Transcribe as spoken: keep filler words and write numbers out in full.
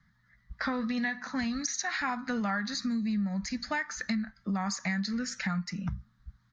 Covina claims to have the largest movie multiplex in Los Angeles County.